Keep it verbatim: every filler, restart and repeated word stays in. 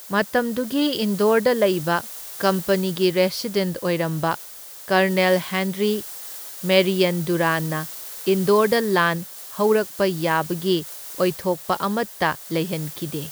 ꯃꯇꯝꯗꯨꯒꯤ ꯏꯟꯗꯣꯔꯗ ꯂꯩꯕ ꯀꯝꯄꯅꯤꯒꯤ ꯔꯦꯁꯤꯗꯦꯟꯠ ꯑꯣꯏꯔꯝꯕ ꯀꯔꯅꯦꯜ ꯍꯦꯟꯔꯤ ꯃꯦꯔꯤꯌꯟ ꯗꯨꯔꯥꯟꯅ ꯏꯟꯗꯣꯔꯗ ꯂꯥꯟ ꯍꯧꯔꯛꯄ ꯌꯥꯕꯒꯤ ꯑꯣꯏꯊꯣꯛꯄ ꯑꯃꯠꯇ ꯂꯩꯍꯟꯈꯤꯗꯦ꯫